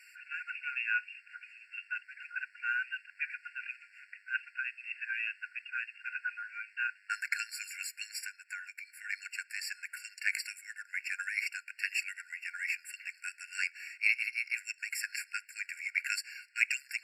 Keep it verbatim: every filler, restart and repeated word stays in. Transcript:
Regeneration funding down the line, it, it, it would make sense from that point of view, because I don't think